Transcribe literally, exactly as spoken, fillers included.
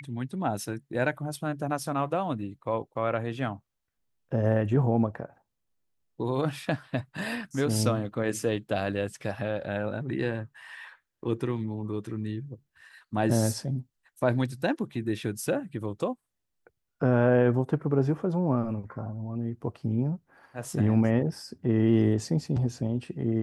Muito massa. E era correspondente internacional da onde? Qual, qual era a região? É, de Roma, cara. Poxa, meu Sim. sonho conhecer a Itália, cara. Ela ali é outro mundo, outro nível. É, Mas sim. faz muito tempo que deixou de ser, que voltou? É, eu voltei pro Brasil faz um ano, cara, um ano e pouquinho, e um Recente. mês, e sim, sim, recente,